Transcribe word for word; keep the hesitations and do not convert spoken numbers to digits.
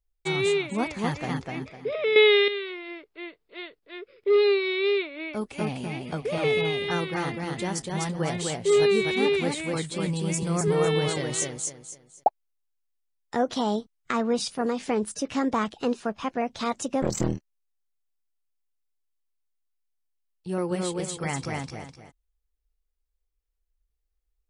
What happened? Okay, okay, I'll grant you just one wish, but you can't wish for genies nor more wishes. Okay, I wish for my friends to come back and for Pepper Cat to go prison. Your wish is granted.